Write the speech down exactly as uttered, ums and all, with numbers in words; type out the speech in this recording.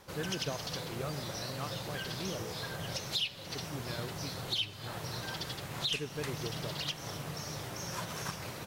Then the doctor, a young man, not quite a neolith, but you know, he was not, but a very good doctor.